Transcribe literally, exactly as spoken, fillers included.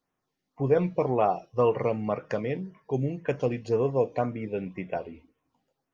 Podem parlar del reemmarcament com un catalitzador del canvi identitari.